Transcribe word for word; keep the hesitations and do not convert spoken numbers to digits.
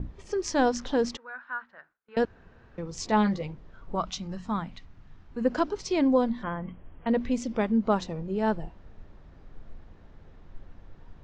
placed themselves close to where Hatter, the other, was standing, watching the fight, with a cup of tea in one hand and a piece of bread and butter in the other.